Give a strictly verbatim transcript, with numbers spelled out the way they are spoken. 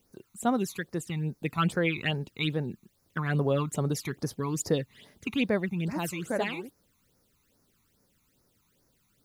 some of the strictest in the country and even around the world, some of the strictest rules to, to keep everything in Tassie safe.